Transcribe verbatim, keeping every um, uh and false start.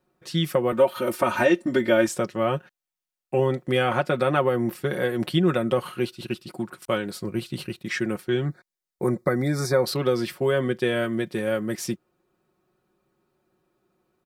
tief, aber doch äh, verhalten begeistert war. Und mir hat er dann aber im, äh, im Kino dann doch richtig, richtig gut gefallen. Das ist ein richtig, richtig schöner Film. Und bei mir ist es ja auch so, dass ich vorher mit der, mit der Mexikanerin